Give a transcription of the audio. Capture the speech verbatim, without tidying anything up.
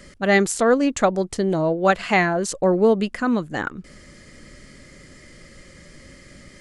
but I am sorely troubled to know what has or will become of them.